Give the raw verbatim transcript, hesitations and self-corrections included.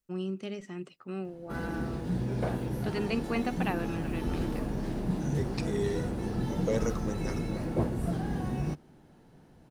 Muy interesante, es como, wow. Lo tendré en cuenta para vérmelo realmente. De que me puedes recomendar.